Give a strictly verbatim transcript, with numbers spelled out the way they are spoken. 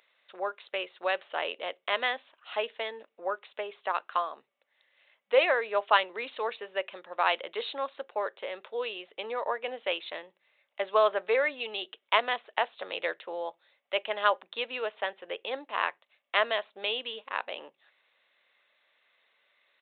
Workspace website at m s dash workspace dot com. There, you'll find resources that can provide additional support to employees in your organization, as well as a very unique M S Estimator tool that can help give you a sense of the impact M S may be having